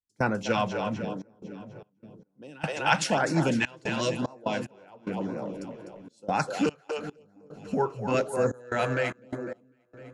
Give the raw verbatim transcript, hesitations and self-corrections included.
kind of job. job, job, job, job. Man, I, and I try even now to love my wife. So I cook pork butt for her. I make